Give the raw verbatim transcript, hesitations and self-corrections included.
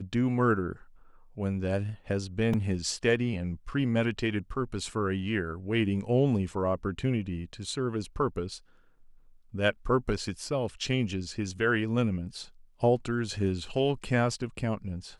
do murder when that has been his steady and premeditated purpose for a year, waiting only for opportunity to serve his purpose, that purpose itself changes his very lineaments, alters his whole cast of countenance,